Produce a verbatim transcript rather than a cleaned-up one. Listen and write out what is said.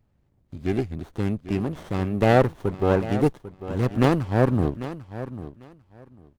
ییٚلہِ ہندوستٲنۍ ٹیمن شاندار فٹ بال گِنٛدِتھ لبنان ہارنوو